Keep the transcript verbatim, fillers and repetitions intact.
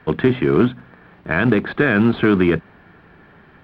tissues and extends through the